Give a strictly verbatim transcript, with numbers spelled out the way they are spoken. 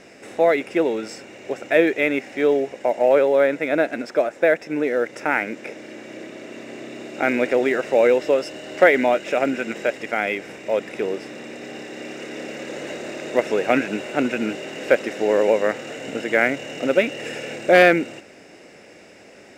forty kilos without any fuel or oil or anything in it, and it's got a thirteen litre tank and like a litre for oil, so it's pretty much one hundred fifty-five odd kilos. Roughly one hundred, one hundred fifty-four or whatever was the guy on the bike. Um,